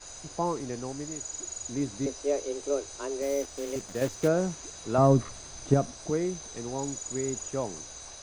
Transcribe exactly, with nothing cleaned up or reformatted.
Found in the nominees list this year include Andre Philip Desker, Lau Chiap Kway, and Wong Kwei Cheong.